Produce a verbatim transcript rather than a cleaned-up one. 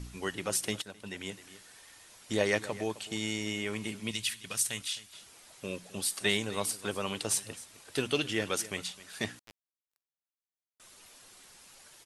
engordei bastante na pandemia. E aí acabou que eu me identifiquei bastante com, com os treinos, nossa, tô levando muito a sério. Eu treino todo dia, basicamente.